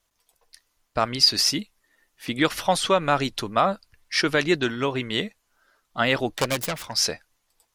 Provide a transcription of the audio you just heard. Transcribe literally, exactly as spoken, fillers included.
Parmi ceux-ci, figure François-Marie Thomas, chevalier de Lorimier, un héros canadien-français.